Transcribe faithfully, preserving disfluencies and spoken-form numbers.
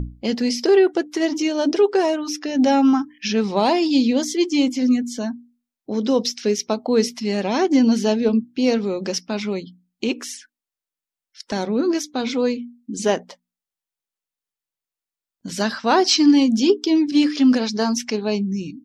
Эту историю подтвердила другая русская дама, живая ее свидетельница. Удобства и спокойствия ради назовем первую госпожой X, вторую госпожой Z. Захваченные диким вихрем гражданской войны,